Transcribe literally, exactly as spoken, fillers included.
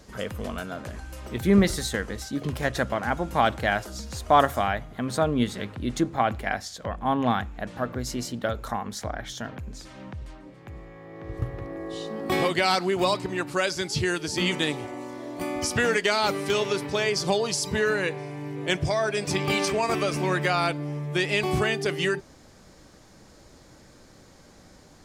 pray for one another. If you missed a service, you can catch up on Apple Podcasts, Spotify, Amazon Music, YouTube Podcasts, or online at parkwaycc.com slash sermons. Oh God, we welcome your presence here this evening. Spirit of God, fill this place. Holy Spirit, impart into each one of us, Lord God, the imprint of your